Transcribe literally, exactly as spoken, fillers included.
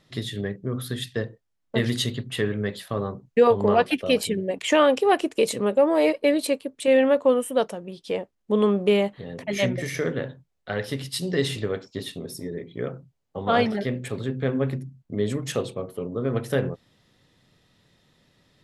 geçirmek mi yoksa işte evi Vakit. çekip çevirmek falan Yok, onlar vakit dahil mi? geçirmek. Şu anki vakit geçirmek ama ev- evi çekip çevirme konusu da tabii ki bunun bir Yani çünkü kalemi. şöyle erkek için de eşiyle vakit geçirmesi gerekiyor. Ama erkek Aynen. hem çalışıp hem vakit mecbur çalışmak zorunda ve vakit ayırmak.